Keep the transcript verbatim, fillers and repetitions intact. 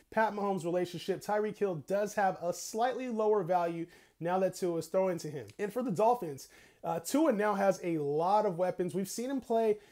Pat Mahomes relationship, Tyreek Hill does have a slightly lower value now that Tua is throwing to him. And for the Dolphins, uh, Tua now has a lot of weapons. We've seen him play